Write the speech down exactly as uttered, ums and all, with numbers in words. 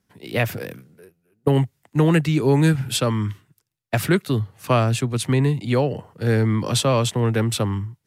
ja, nogle, nogle af de unge, som er flygtet fra Schubertsminde i år, øhm, og så også nogle af dem, som